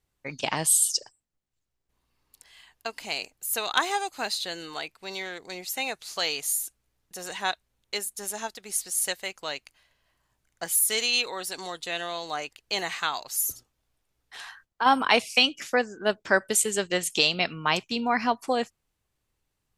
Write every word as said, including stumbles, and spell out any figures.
guest. Okay, so I have a question. Like when you're when you're saying a place, does it have is does it have to be specific, like a city, or is it more general, like in a house? Um, I think for the purposes of this game, it might be more helpful if